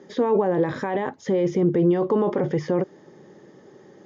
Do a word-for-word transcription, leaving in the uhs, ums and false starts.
a Guadalajara, se desempeñó como profesor